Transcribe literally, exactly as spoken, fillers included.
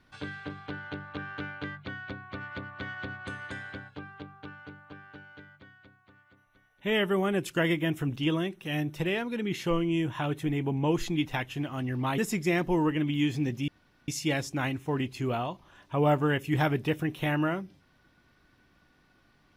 Hey everyone, it's Greg again from D-Link, and today I'm going to be showing you how to enable motion detection on your mic. In this example, we're going to be using the D C S nine forty-two L. However, if you have a different camera